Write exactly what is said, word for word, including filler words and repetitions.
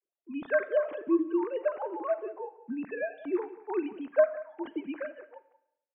Gizarteak kultur eta onuratzeko migrazio politika justifikatzeko.